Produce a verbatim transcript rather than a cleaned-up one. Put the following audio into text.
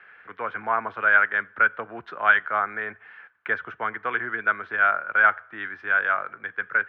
toisen maailmansodan jälkeen Bretton Woods-aikaan, niin keskuspankit oli hyvin tämmöisiä reaktiivisia ja niiden